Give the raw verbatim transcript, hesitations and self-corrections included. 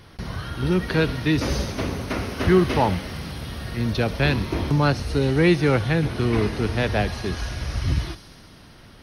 Look at this fuel pump in Japan. You must uh, raise your hand to, to have access.